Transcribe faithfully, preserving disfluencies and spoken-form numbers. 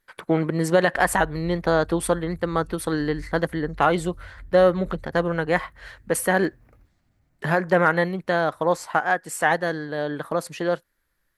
تكون بالنسبة لك أسعد من إن أنت توصل لأن أنت ما توصل للهدف اللي أنت عايزه. ده ممكن تعتبره نجاح. بس هل هل ده معناه إن أنت خلاص حققت السعادة اللي خلاص مش هتقدر